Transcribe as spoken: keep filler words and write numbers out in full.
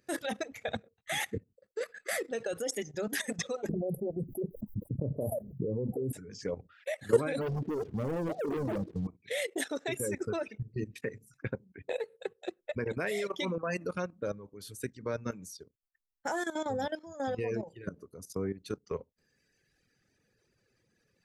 なんかなんか私たちどんなどんなものですか。いや本当ですね。しかも名前が本当名前がすごいなと思って。名前すごい。みたい使って。なんか内容はこのマインドハンターのこう書籍版なんですよ。ああ、なるほどなるほど。キラーとかそういうちょっと